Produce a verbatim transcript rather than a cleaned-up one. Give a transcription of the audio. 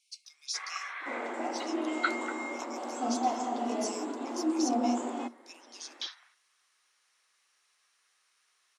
expressament per un